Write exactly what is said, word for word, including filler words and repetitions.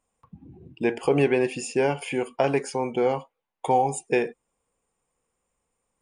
Les premiers bénéficiaires furent Alexander Conze et